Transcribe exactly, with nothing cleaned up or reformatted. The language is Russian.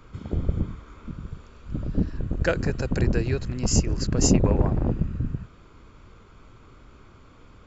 как это придает мне сил спасибо вам